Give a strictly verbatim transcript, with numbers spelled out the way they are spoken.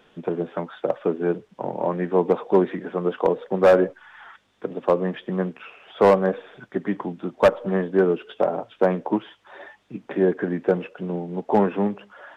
intervenção que se está a fazer ao, ao nível da requalificação da escola secundária. Estamos a falar de um investimento só nesse capítulo de quatro milhões de euros que está, está em curso e que acreditamos que no, no conjunto